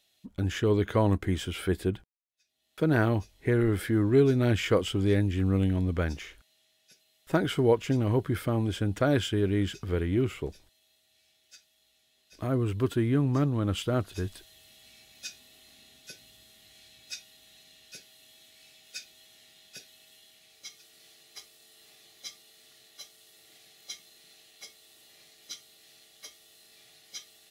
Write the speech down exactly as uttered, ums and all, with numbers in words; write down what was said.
ensure the corner piece is fitted. For now, here are a few really nice shots of the engine running on the bench. Thanks for watching. I hope you found this entire series very useful. I was but a young man when I started it.